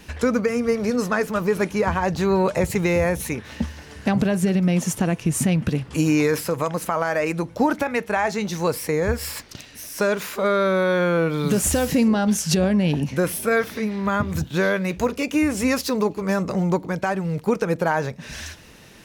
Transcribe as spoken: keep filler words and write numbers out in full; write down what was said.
Tudo bem? Bem-vindos mais uma vez aqui à Rádio S B S. É um prazer imenso estar aqui sempre. Isso, vamos falar aí do curta-metragem de vocês. Surfers... The Surfing Mom's Journey. The Surfing Mom's Journey. Por que que existe um, documento, um documentário, um curta-metragem?